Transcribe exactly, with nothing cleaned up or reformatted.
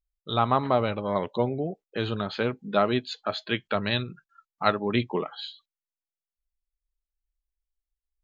La mamba verda del Congo és una serp d'hàbits estrictament arborícoles.